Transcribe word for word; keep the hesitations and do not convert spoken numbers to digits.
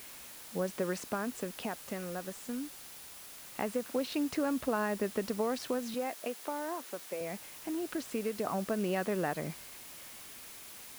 was the response of Captain Levison, as if wishing to imply that the divorce was yet a far-off affair, and he proceeded to open the other letter.